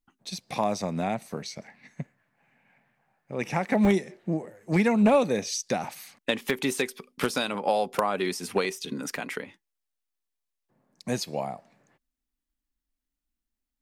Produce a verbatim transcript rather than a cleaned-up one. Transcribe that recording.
Just pause on that for a sec. Like, how come we we don't know this stuff? And fifty-six percent of all produce is wasted in this country. It's wild.